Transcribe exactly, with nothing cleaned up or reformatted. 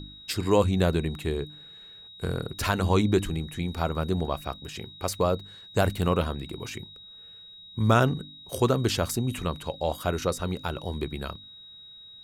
چه راهی نداریم که تنهایی بتونیم تو این پرونده موفق بشیم. پس باید در کنار هم دیگه باشیم. من خودم به شخصی میتونم تا آخرش از همین الان ببینم